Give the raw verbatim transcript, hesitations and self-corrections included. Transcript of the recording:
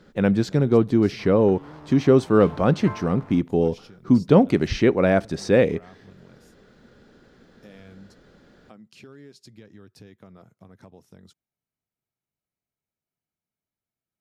and I'm just going to go do a show, two shows for a bunch of drunk people who don't give a shit what I have to say. And I'm curious to get your take on a, on a couple of things.